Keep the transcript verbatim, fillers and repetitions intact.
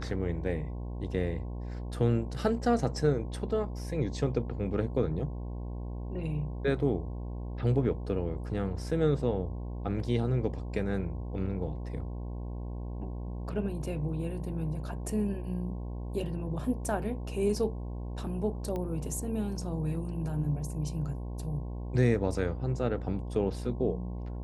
질문인데 이게 전 한자 자체는 초등학생 유치원 때부터 공부를 했거든요. 네. 그래도 방법이 없더라고요. 그냥 쓰면서 암기하는 것밖에는 없는 것 같아요. 어, 그러면 이제 뭐 예를 들면 이제 같은 예를 들면 뭐 한자를 계속 반복적으로 이제 쓰면서 외운다는 말씀이신 거죠? 네, 맞아요. 한자를 반복적으로 쓰고